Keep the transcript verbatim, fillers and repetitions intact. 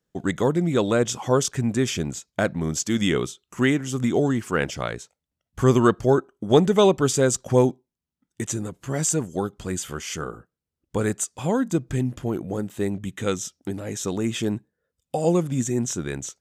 regarding the alleged harsh conditions at Moon Studios, creators of the Ori franchise. Per the report, one developer says, quote, "It's an oppressive workplace for sure, but it's hard to pinpoint one thing because, in isolation, all of these incidents